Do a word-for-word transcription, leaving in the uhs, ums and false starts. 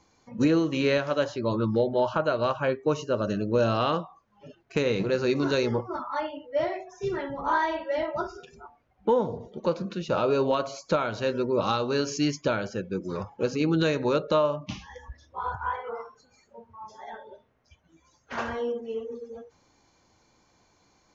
will 뒤에 하다시가 오면 뭐 뭐 하다가 할 것이다가 되는 거야. 오케이. 그래서 이 문장이 뭐? I will see 말고 I will watch stars. 어, 똑같은 뜻이야. I will watch stars 해도 되고요. I will see stars 해도 되고요. 그래서 이 문장이 뭐였다? I will